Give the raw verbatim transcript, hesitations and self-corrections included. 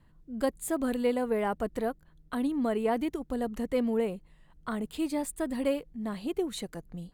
गच्च भरलेलं वेळापत्रक आणि मर्यादित उपलब्धतेमुळे आणखी जास्त धडे नाही देऊ शकत मी.